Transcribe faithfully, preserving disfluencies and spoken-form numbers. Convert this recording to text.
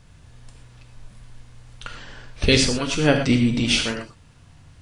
Okay, so once you have D V D shrink